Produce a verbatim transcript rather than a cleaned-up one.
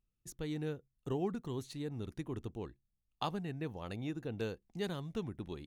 Police പയ്യന് road cross ചെയ്യാൻ നിർത്തിക്കൊടുത്തപ്പോൾ അവൻ എന്നെ വണങ്ങിയത് കണ്ട് ഞാൻ അന്തം വിട്ടുപോയി.